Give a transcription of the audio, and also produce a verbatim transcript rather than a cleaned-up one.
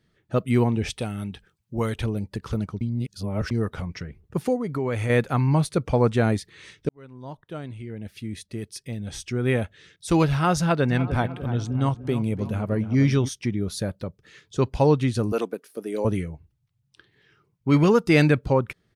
help you understand where to link to clinical needs in your country. Before we go ahead, I must apologise that we're in lockdown here in a few states in Australia, so it has had an impact on us not being able to have our usual studio set up, so apologies a little bit for the audio. We will at the end of the podcast